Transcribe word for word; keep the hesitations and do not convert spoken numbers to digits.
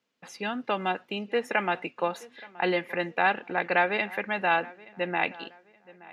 La narración toma tintes dramáticos al enfrentar la grave enfermedad de Maggie.